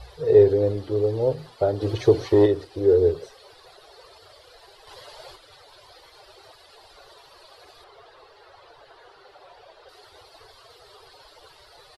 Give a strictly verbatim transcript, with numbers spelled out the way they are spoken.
evrenin durumu bence birçok şeyi etkiliyor, evet.